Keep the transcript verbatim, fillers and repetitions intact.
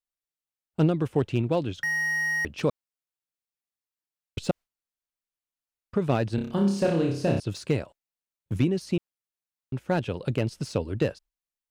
On number fourteen, Welder's good choice provides an unsettling sense of scale. Venus seems fragile against the solar disk.